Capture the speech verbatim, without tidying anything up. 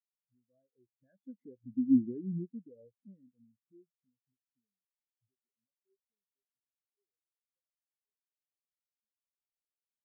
Provide a faster trip to get you where you need to go and an improved camping experience. Visit Metro Transit.